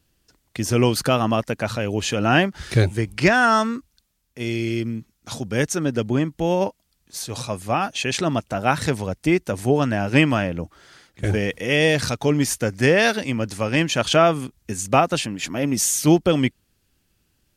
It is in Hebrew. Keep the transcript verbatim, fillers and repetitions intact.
כי זה לא הוזכר, אמרת ככה ירושלים, כן. וגם אנחנו בעצם מדברים פה סוחבה שיש לה מטרה חברתית עבור הנערים האלו, כן. ואיך הכל מסתדר עם הדברים שעכשיו הסברת, שהם נשמעים לי סופר